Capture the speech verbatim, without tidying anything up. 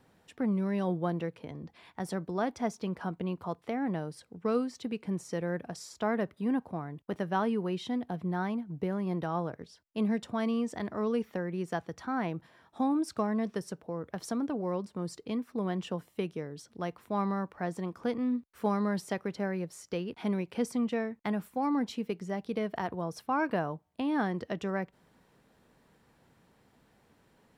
entrepreneurial wonderkind as their blood testing company called Theranos rose to be considered a startup unicorn with a valuation of nine billion dollars. In her twenties and early thirties at the time, Holmes garnered the support of some of the world's most influential figures like former President Clinton, former Secretary of State Henry Kissinger, and a former chief executive at Wells Fargo, and a director